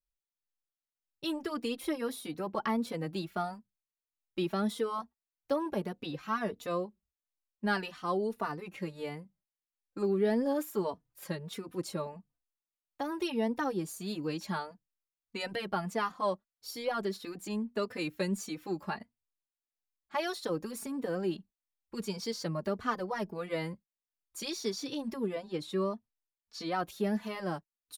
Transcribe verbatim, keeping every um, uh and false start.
印度的确有许多不安全的地方，比方说东北的比哈尔州，那里毫无法律可言，掳人勒索层出不穷，当地人倒也习以为常，连被绑架后需要的赎金都可以分期付款。还有首都新德里，不仅是什么都怕的外国人，即使是印度人也说，只要天黑了，